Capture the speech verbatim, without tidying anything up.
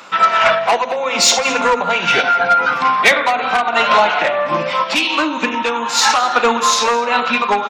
All the boys, swing the girl behind you. Everybody promenade like that. Keep moving, don't stop it, don't slow down, keep it going.